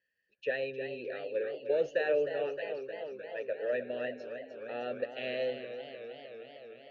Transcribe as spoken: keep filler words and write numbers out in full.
Jamie, uh, whether it was that or not, they have to make up their own minds. Um, and